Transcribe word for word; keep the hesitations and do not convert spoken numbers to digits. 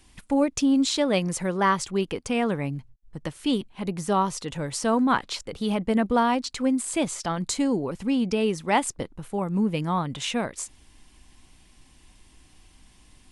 Fourteen shillings her last week at tailoring, but the feat had exhausted her so much that he had been obliged to insist on two or three days' respite before moving on to shirts.